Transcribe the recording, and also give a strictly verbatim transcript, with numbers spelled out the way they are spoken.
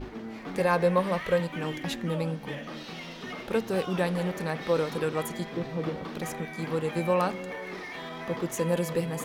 která by mohla proniknout až k miminku. Proto je údajně nutné porod do dvacet čtyři hodin od prsknutí vody vyvolat, pokud se nerozběhne